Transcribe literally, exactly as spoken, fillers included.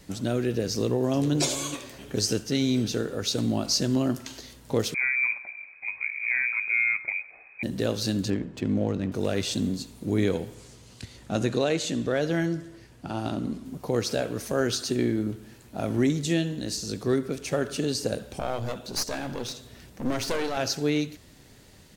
It was noted as Little Romans because the themes are, are somewhat similar. Of course, it delves into to more than Galatians will. Uh, the Galatian brethren, um, of course, that refers to a region. This is a group of churches that Paul helped establish. From our study last week,